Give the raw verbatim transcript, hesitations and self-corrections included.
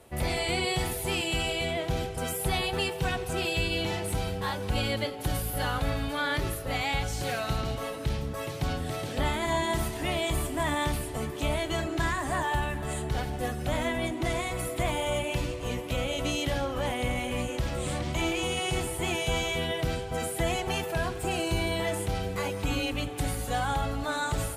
This year, to save me from tears, I'll give it to someone special. Last Christmas I gave you my heart, but the very next day you gave it away. This year, to save me from tears, I give it to someone